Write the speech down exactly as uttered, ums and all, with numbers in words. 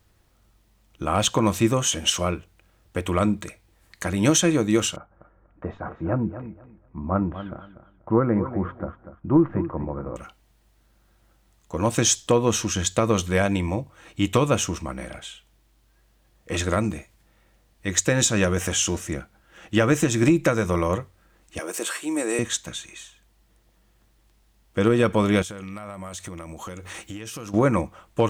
La has conocido sensual, petulante, cariñosa y odiosa, desafiante, mansa, cruel e injusta, dulce y conmovedora. Conoces todos sus estados de ánimo y todas sus maneras. Es grande, extensa y a veces sucia, y a veces grita de dolor y a veces gime de éxtasis. Pero ella podría ser nada más que una mujer, y eso es bueno, porque